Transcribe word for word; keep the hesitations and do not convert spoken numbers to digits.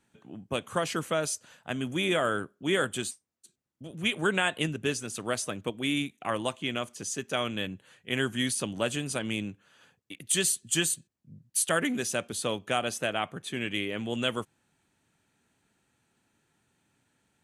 but Crusher Fest, I mean, we are we are just we we're not in the business of wrestling, but we are lucky enough to sit down and interview some legends. I mean, just just starting this episode got us that opportunity, and we'll never